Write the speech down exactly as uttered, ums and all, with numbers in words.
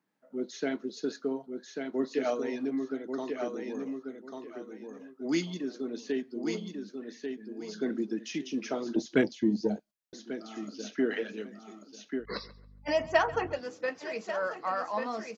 with San Francisco, with San Francisco, L A, and then we're going to conquer L A, and then we're going to conquer the world. Weed is going to save the weed is going to save the weed. It's going to be the Cheech and Chong dispensaries that dispensaries that spearhead everything. Spearhead. And it sounds like the dispensaries are, are almost